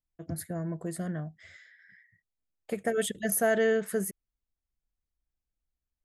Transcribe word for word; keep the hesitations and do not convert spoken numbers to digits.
Já conseguiu alguma coisa ou não. O que é que estavas a pensar, eh, fazer?